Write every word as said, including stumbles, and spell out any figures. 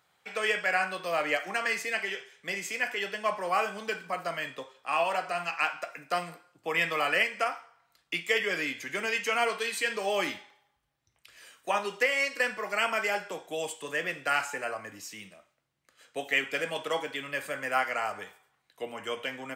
Estoy esperando todavía. Una medicina que yo, medicinas que yo tengo aprobado en un departamento, ahora están, están poniendo la lenta. ¿Y qué yo he dicho? Yo no he dicho nada, lo estoy diciendo hoy. Cuando usted entra en programas de alto costo, deben dársela a la medicina. Porque usted demostró que tiene una enfermedad grave. Como yo tengo una